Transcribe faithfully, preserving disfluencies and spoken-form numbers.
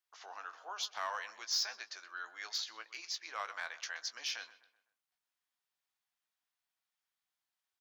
four hundred horsepower and would send it to the rear wheels through an eight-speed automatic transmission.